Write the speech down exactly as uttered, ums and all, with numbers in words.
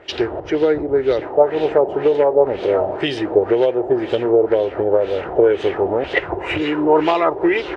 Ceva ilegal. Dacă nu face dovadă, nu trebuie. Fizică, dovadă fizică, nu verbal prin radar. Trebuie să pune. Și normal ar fi?